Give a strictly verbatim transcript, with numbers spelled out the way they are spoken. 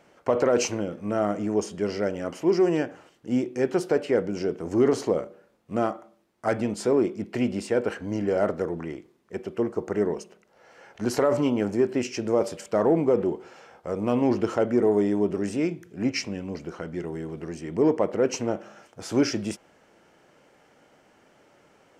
потрачены на его содержание и обслуживание. И эта статья бюджета выросла на один целых три десятых миллиарда рублей. Это только прирост. Для сравнения, в две тысячи двадцать втором году на нужды Хабирова и его друзей, личные нужды Хабирова и его друзей, было потрачено свыше десяти